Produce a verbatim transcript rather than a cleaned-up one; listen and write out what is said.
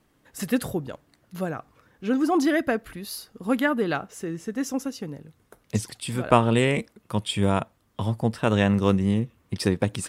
C'était trop bien. Voilà. Je ne vous en dirai pas plus. Regardez-la, c'est, c'était sensationnel. Est-ce que tu veux voilà. parler quand tu as rencontré Adrian Grenier et que tu ne savais pas qui